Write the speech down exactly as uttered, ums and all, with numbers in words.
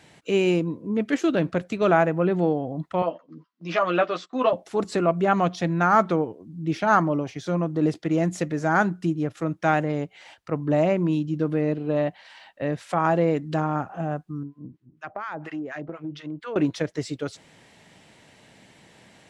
E mi è piaciuto in particolare, volevo un po', diciamo, il lato oscuro, forse lo abbiamo accennato, diciamolo, ci sono delle esperienze pesanti di affrontare problemi, di dover eh, fare da, eh, da padri ai propri genitori in certe situazioni.